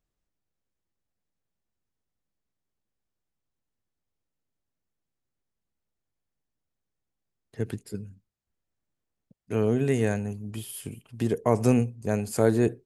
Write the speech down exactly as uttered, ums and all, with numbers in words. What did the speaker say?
Tabii tabii. Öyle yani bir sürü bir adın yani sadece